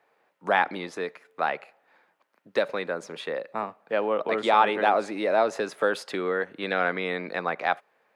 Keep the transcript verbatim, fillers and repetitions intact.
rap music, like definitely done some shit. Oh, yeah. What, what like Yachty, that was yeah, that was his first tour. You know what I mean? And like after